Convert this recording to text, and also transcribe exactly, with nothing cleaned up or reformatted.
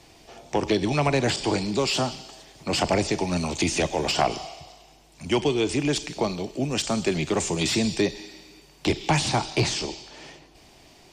porque de una manera estruendosa nos aparece con una noticia colosal. Yo puedo decirles que cuando uno está ante el micrófono y siente que pasa eso,